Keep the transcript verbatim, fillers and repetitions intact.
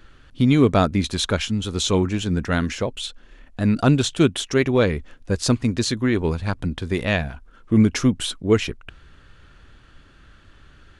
He knew about these discussions of the soldiers in the dram shops, and understood straight away that something disagreeable had happened to the heir, whom the troops worshipped.